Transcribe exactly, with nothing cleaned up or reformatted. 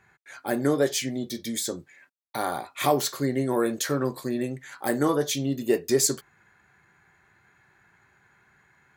I know that you need to do some uh, house cleaning or internal cleaning. I know that you need to get disciplined.